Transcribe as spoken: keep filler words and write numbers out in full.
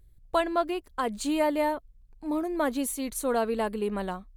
पण मग एक आजी आल्या म्हणून माझी सीट सोडावी लागली मला.